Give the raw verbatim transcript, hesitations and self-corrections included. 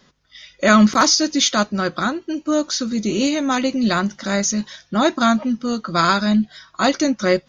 Er umfasste die Stadt Neubrandenburg sowie die ehemaligen Landkreise Neubrandenburg, Waren, Altentrep